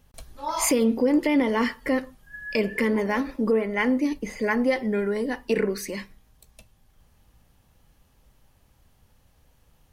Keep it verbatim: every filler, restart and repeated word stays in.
Se encuentra en Alaska, el Canadá, Groenlandia, Islandia, Noruega y Rusia.